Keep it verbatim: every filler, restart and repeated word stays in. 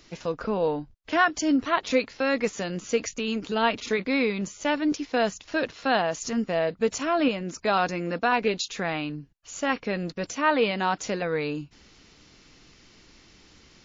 Rifle Corps. Captain Patrick Ferguson, sixteenth Light Dragoons, seventy-first Foot first and third Battalions guarding the baggage train. second Battalion Artillery.